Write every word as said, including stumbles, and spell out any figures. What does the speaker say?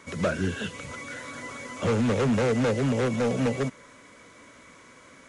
tebal. Om, om, om, om, om, om, om.